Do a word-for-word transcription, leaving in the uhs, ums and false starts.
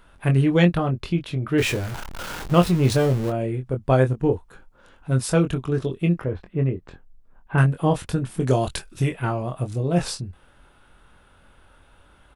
And he went on teaching Grisha, not in his own way, but by the book, and so took little interest in it, and often forgot the hour of the lesson.